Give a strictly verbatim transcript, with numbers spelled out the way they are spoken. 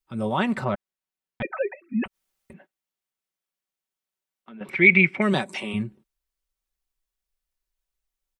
On the line color, I click nine. On the three D format pane,